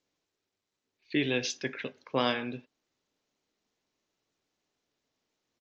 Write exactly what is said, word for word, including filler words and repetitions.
Phyllis declined.